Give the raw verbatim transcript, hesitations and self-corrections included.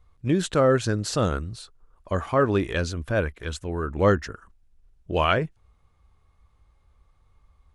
New stars and suns are hardly as emphatic as the word larger. Why?